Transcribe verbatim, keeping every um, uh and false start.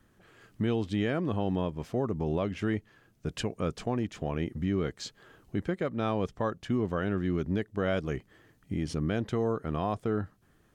Mills G M, the home of affordable luxury, the t- uh, twenty twenty Buicks. We pick up now with part two of our interview with Nick Bradley. He's a mentor, an author,